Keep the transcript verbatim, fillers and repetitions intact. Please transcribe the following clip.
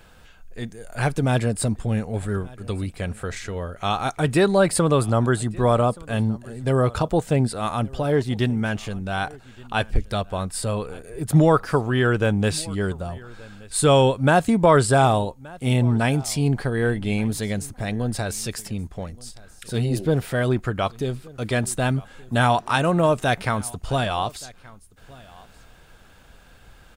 It, I have to imagine at some point over the weekend for sure. Uh, I, I did like some of those numbers you brought up, and there were a couple things on players you didn't mention that I picked up on. So it's more career than this year, though. So Matthew Barzal in nineteen career games against the Penguins has sixteen points. So he's been fairly productive against them. Now, I don't know if that counts the playoffs.